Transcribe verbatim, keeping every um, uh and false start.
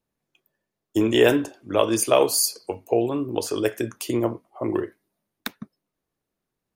In the end, Vladislaus of Poland was elected King of Hungary.